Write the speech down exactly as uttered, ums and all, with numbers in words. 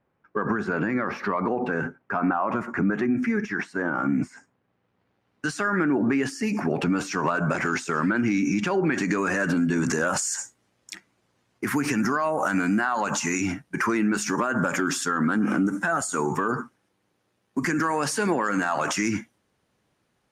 representing our struggle to come out of committing future sins. The sermon will be a sequel to Mister Ledbetter's sermon. He, he told me to go ahead and do this. If we can draw an analogy between Mister Ledbetter's sermon and the Passover, we can draw a similar analogy